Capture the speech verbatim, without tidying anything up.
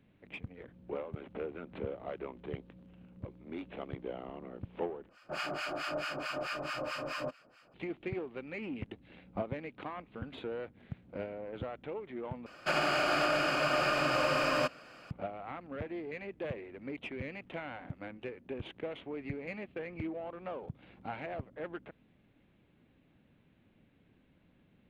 action here. Well, Mister President, uh, I don't think of me coming down or forward. Do you feel the need of any conference, uh, uh, as I told you on the... Uh, I'm ready any day to meet you any time and to discuss with you anything you want to know. I have every...